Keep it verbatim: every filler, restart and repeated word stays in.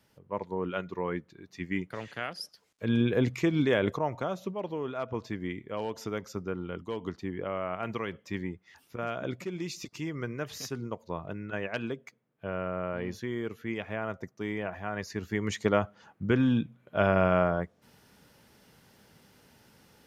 برضو الاندرويد تي في كروم كاست الكل يعني الكروم كاست وبرضو الابل تي في او اقصد اقصد الجوجل تي في اندرويد تي في. فالكل يشتكي من نفس النقطه انه يعلق آه يصير في احيانا تقطيع احيانا يصير في مشكله بال آه